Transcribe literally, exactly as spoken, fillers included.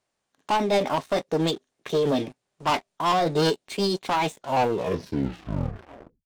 Tan then offered to make payment, but all did three tries of